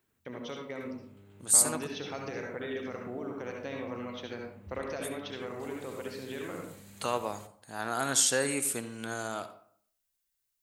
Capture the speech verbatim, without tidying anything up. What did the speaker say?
كان ماتشات جامده. بس انا ما عدتش كنت. بحد غير فريق ليفربول، وكانت نايمه في الماتش ده. اتفرجت عليه ماتش ليفربول انت وباريس سان جيرمان؟ طبعا يعني انا شايف ان